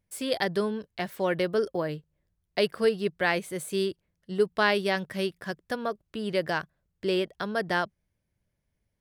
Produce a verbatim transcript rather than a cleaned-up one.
ꯁꯤ ꯑꯗꯨꯝ ꯑꯦꯐꯣꯔꯗꯦꯕꯜ ꯑꯣꯏ, ꯑꯩꯈꯣꯏꯒꯤ ꯄ꯭ꯔꯥꯏꯁ ꯑꯁꯤ ꯂꯨꯄꯥ ꯌꯥꯡꯈꯩ ꯈꯛꯇꯃꯛ ꯄꯤꯔꯒ ꯄ꯭ꯂꯦꯠ ꯑꯃꯗ